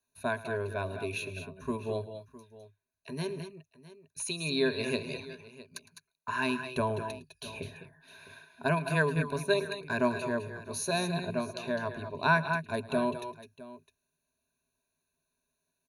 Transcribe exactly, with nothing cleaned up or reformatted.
factor of validation of approval. And then senior year, it hit me. I don't care. I don't care what people think. I don't care what people say. I don't care how people act. I don't